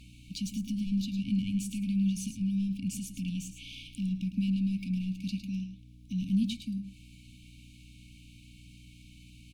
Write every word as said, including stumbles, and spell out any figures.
Často to dělám třeba i na Instagramu, že se omlouvám v Insta Stories a pak mi jedna moje kamarádka řekla, ale Aničko,